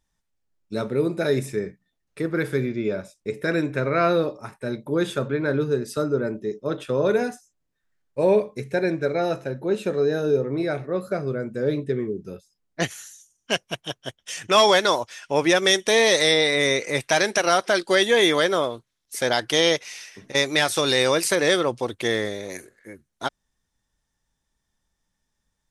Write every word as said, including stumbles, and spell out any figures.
La pregunta dice, ¿qué preferirías? ¿Estar enterrado hasta el cuello a plena luz del sol durante ocho horas? ¿O estar enterrado hasta el cuello rodeado de hormigas rojas durante veinte minutos? No, bueno, obviamente eh, estar enterrado hasta el cuello y bueno, ¿será que eh, me asoleó el cerebro? Porque